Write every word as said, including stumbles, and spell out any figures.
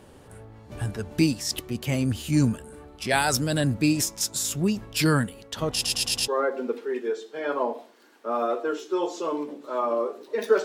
and the Beast became human. Jasmine and Beast's sweet journey touched... Described in the previous panel, uh, there's still some uh, interesting